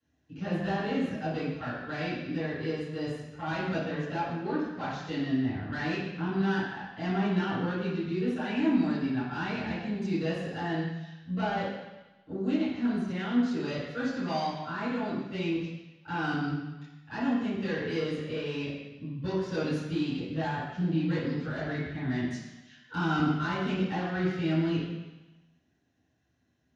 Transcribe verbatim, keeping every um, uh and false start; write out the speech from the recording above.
Because that is a big part, right? There is this pride, but there's that worth question in there, right? I'm not, am I not worthy to do this? I am worthy enough. I, I can do this. And, but when it comes down to it, first of all, I don't think, um, I don't think there is a book, so to speak, that can be written for every parent. Um, I think every family